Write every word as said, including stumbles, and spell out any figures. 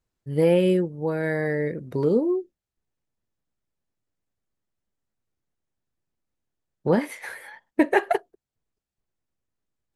They were blue? What?